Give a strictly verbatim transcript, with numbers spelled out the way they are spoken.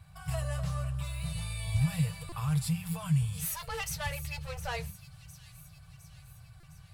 with R J Vani. Super Hits ninety-three point five.